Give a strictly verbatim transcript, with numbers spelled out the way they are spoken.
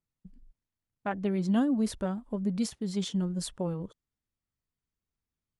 but there is no whisper of the disposition of the spoils.